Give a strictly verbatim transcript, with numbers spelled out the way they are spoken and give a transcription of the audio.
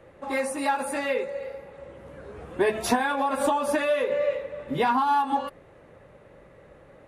केसीआर से वे छह वर्षों से यहां